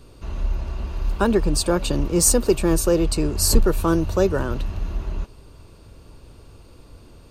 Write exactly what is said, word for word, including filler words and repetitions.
Under construction is simply translated to super fun playground.